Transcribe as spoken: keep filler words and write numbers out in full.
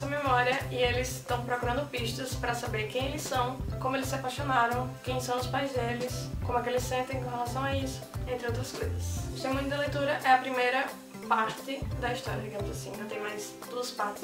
memória e eles estão procurando pistas para saber quem eles são, como eles se apaixonaram, quem são os pais deles, como é que eles sentem com relação a isso, entre outras coisas. O Testemunho da Leitura é a primeira parte da história, digamos assim, ainda tem mais duas partes